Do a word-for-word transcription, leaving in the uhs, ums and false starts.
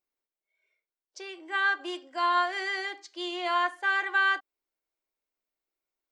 Csigga, bigga, őcski a szarvat,